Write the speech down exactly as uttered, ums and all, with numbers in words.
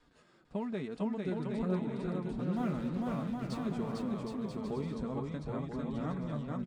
서울대 예전부터 정말 정말 미치겠죠. 거의 제가 봤을 때 대학생 이 학년